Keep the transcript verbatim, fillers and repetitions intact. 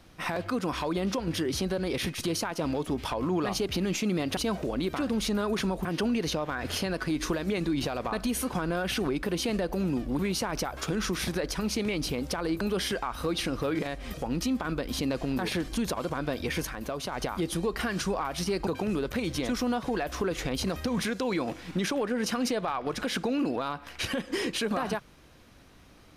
还有各种豪言壮志，现在呢也是直接下架模组跑路了。那些评论区里面彰显火力吧，这东西呢为什么会让中立的小伙伴现在可以出来面对一下了吧？那第四款呢是维克的现代弓弩，无被下架，纯属是在枪械面前加了一个工作室啊和审核员黄金版本现代弓弩，但是最早的版本也是惨遭下架，也足够看出啊这些个弓弩的配件。就说呢后来出了全新的斗智斗勇，你说我这是枪械吧，我这个是弓弩啊，是是吧？大家。